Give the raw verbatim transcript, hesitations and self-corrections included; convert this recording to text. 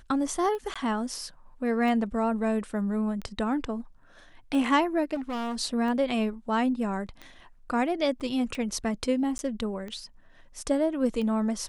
On the side of the house, where ran the broad road from Rouen to Darntal, a high rugged wall surrounded a wide yard, guarded at the entrance by two massive doors, studded with enormous